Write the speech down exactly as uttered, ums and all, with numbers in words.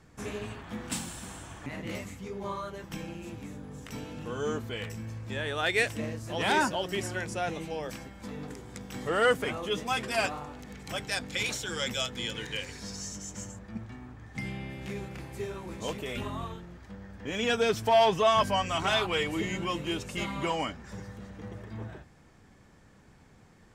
And if you wanna be you. Perfect. Yeah, you like it? All, yeah. the pieces, all the pieces are inside on the floor. Perfect. Just like that, like that pacer I got the other day. Okay. Any of this falls off on the highway, we will just keep going.